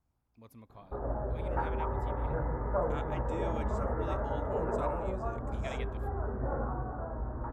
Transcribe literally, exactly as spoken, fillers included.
what's it called? Oh, you don't have an Apple T V yet? Uh, I do. I just have a really old one, so I don't use it. You gotta get the